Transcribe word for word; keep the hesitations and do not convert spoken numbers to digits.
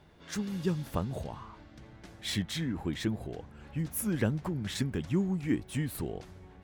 中央繁华，是智慧生活与自然共生的优越居所。